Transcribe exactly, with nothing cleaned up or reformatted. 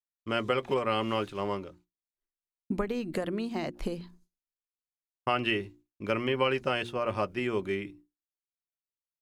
ਮੈਂ ਬਿਲਕੁਲ ਆਰਾਮ ਨਾਲ ਚਲਾਵਾਂਗਾ। ਬੜੀ ਗਰਮੀ ਹੈ ਇੱਥੇ। ਹਾਂਜੀ, ਗਰਮੀ ਵਾਲੀ ਤਾਂ ਇਸ ਵਾਰ ਹੱਦ ਹੀ ਹੋ ਗਈ।